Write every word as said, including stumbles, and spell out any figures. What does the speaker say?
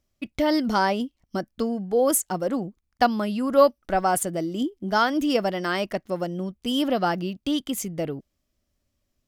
ವಿಠ್ಠಲ್ ಭಾಯ್ ಮತ್ತು ಬೋಸ್ ಅವರು ತಮ್ಮ ಯುರೋಪ್ ಪ್ರವಾಸದಲ್ಲಿ ಗಾಂಧಿಯವರ ನಾಯಕತ್ವವನ್ನು ತೀವ್ರವಾಗಿ ಟೀಕಿಸಿದ್ದರು.